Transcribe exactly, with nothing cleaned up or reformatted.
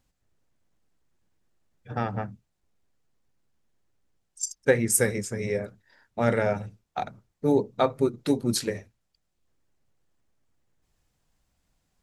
हाँ हाँ, सही सही सही यार। और अ, अ, तू अब तू पूछ ले।